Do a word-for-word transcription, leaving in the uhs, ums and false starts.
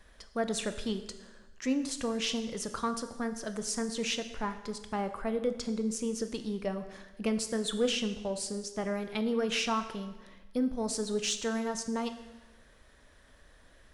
Let us repeat. Dream distortion is a consequence of the censorship practiced by accredited tendencies of the ego against those wish impulses that are in any way shocking, impulses which stir in us night